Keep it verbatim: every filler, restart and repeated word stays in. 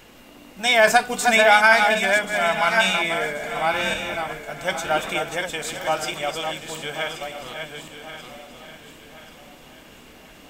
नहीं, ऐसा कुछ नहीं रहा है कि यह माननीय हमारे अध्यक्ष राष्ट्रीय अध्यक्ष शिवपाल सिंह यादव जी को जो है